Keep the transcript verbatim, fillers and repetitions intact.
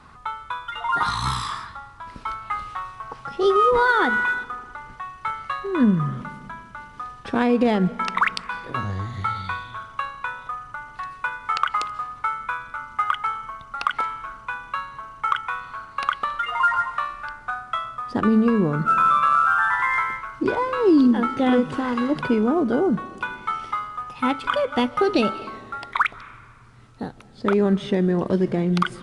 Cooking one. Hmm. Try again. Is that my new one? Yay! Okay. Third time lucky, well done. How'd you go back on it? Oh. So you want to show me what other games